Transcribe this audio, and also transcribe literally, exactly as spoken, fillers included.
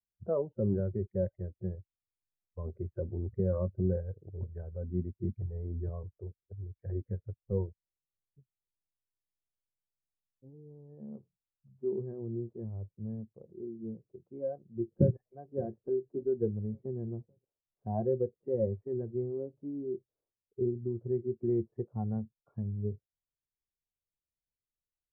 बताओ समझा के क्या कहते हैं। बाकी सब उनके हाथ में है, वो ज्यादा जी रही कि नहीं जाओ, तो फिर मैं क्या ही कह सकता हूँ। ये अब जो है उन्हीं के हाथ में है, पर यही है क्योंकि यार दिक्कत है ना कि आजकल की जो जनरेशन है ना, सारे बच्चे ऐसे लगे हुए हैं कि एक दूसरे की प्लेट से खाना खाएंगे।